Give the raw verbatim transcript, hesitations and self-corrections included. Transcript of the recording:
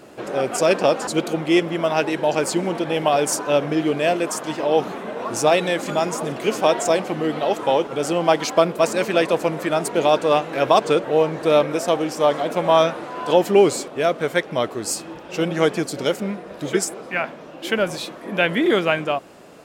Zeit hat. Es wird darum gehen, wie man halt eben auch als Jungunternehmer, als Millionär letztlich auch seine Finanzen im Griff hat, sein Vermögen aufbaut. Und da sind wir mal gespannt, was er vielleicht auch von einem Finanzberater erwartet. Und ähm, deshalb würde ich sagen, einfach mal drauf los. Ja, perfekt, Markus. Schön, dich heute hier zu treffen. Du bist... Ja, schön, dass ich in deinem Video sein darf.